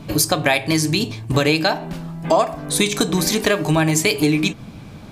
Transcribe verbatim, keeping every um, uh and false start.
उसका ब्राइटनेस भी बढ़ेगा और स्विच को दूसरी तरफ घुमाने से एलईडी